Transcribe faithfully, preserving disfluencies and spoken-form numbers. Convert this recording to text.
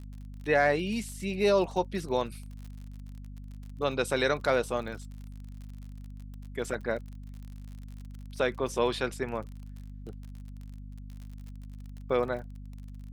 De ahí sigue All Hope Is Gone, donde salieron cabezones que sacar. Psychosocial, Simón. Fue una